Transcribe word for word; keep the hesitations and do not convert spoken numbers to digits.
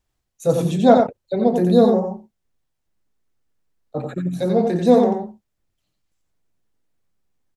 Ça fait du bien. Après l'entraînement, t'es bien, non? Après l'entraînement, t'es bien, non?